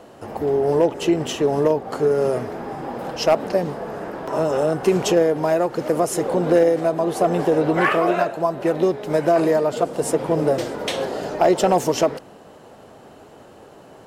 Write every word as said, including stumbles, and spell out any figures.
Cu un loc cinci și un loc șapte, în timp ce mai erau câteva secunde, mi-am adus aminte de Dumitru Alina cum am pierdut medalia la șapte secunde. Aici nu au fost șapte.